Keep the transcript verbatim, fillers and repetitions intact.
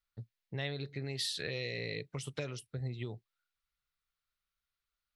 να είμαι ειλικρινής, ε, προς το τέλος του παιχνιδιού.